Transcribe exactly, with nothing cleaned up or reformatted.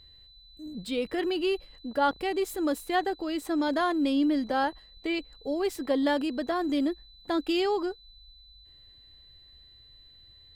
जेकर मिगी गाह्कै दी समस्या दा कोई समाधान नेईं मिलदा ऐ ते ओह् इस गल्ला गी बधांदे न तां केह् होग?